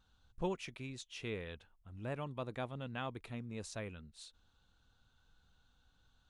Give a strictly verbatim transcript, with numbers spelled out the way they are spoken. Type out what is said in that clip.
Portuguese cheered, and led on by the governor now became the assailants.